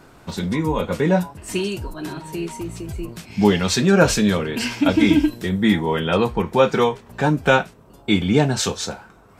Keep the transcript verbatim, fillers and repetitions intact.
¿En vivo, a capela? Sí, cómo no, sí, sí, sí, sí. Bueno, señoras, señores, aquí, en vivo, en la dos por cuatro, canta Eliana Sosa.